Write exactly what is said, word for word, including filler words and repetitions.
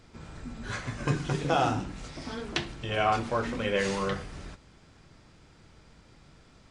Yeah, unfortunately they were